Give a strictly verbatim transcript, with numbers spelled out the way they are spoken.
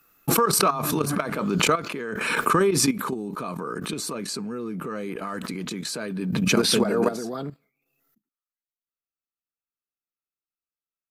First off, let's back up the truck here. Crazy cool cover. Just like some really great art to get you excited to jump into the sweater weather one.